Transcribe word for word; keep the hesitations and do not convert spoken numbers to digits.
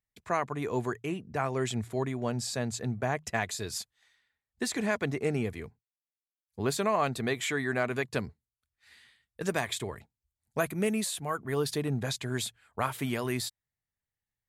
property over eight dollars and forty-one cents in back taxes. This could happen to any of you. Listen on to make sure you're not a victim. The backstory. Like many smart real estate investors, Raffaelli